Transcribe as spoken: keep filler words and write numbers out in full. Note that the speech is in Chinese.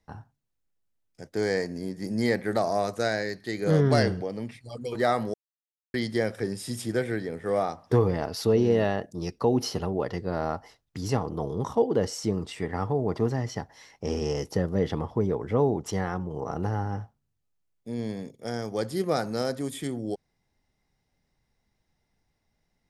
啊。呃对你你也知道啊，在这个外嗯，国能吃到肉夹馍是一件很稀奇的事情，是吧？对，所以嗯。你勾起了我这个比较浓厚的兴趣，然后我就在想，哎，这为什么会有肉夹馍呢？嗯嗯，我基本呢就去我